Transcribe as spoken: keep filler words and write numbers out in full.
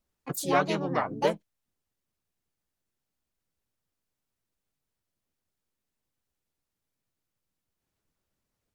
같이 이야기해보면 안 돼?